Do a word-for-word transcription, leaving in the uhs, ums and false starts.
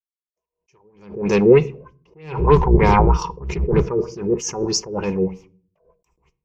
Répondait Louis. Pierre recourait, occupait le poste de médecin du Stade rennais.